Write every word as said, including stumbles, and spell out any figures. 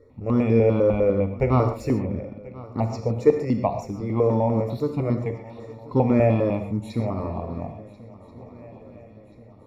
non eh, per l'azione, anzi concetti di base, dico sostanzialmente come funziona